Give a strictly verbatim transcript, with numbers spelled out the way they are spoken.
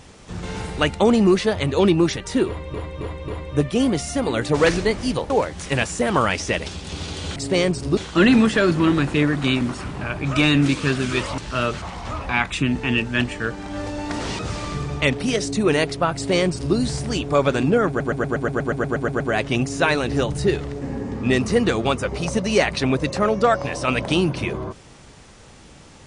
Like Onimusha and Onimusha two, the game is similar to Resident Evil Swords in a samurai setting. Expands Onimusha was one of my favorite games, uh, again because of its of action and adventure. And P S two and Xbox fans lose sleep over the nerve-wracking Silent Hill two. Nintendo wants a piece of the action with Eternal Darkness on the GameCube.